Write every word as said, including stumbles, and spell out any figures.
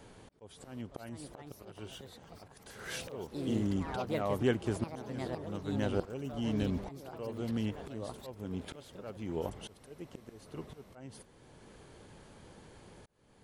Powstaniu państwa towarzyszy akt chrztu i to miało wielkie znaczenie w wymiarze religijnym, kulturowym i państwowym i to sprawiło, że wtedy, kiedy struktury państwa